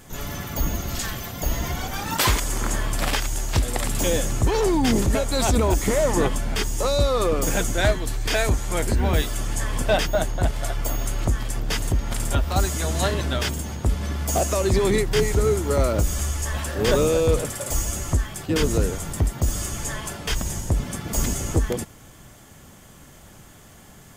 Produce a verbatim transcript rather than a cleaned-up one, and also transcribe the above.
Ooh, got that shit on camera. Uh. That, that was that was fucking sweet. I thought he was gonna land though. I thought he was gonna hit me though, right? What up? Kill his ass.